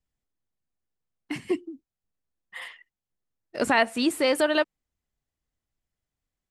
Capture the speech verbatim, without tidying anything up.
O sea, sí sé sobre la...